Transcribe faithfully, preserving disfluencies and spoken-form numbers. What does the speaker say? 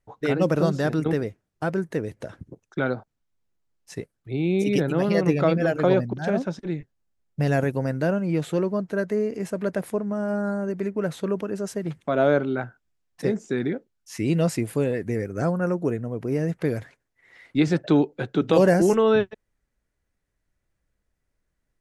De, Buscar no, perdón, de entonces, Apple no, T V. Apple T V está. claro. Sí. Así que Mira, no, no, imagínate que a mí nunca, me la nunca había escuchado recomendaron, esa serie. me la recomendaron y yo solo contraté esa plataforma de películas solo por esa serie. Para verla. Sí. ¿En serio? Sí, no, sí, fue de verdad una locura y no me podía despegar. ¿Y ese es tu, es tu top Horas, uno de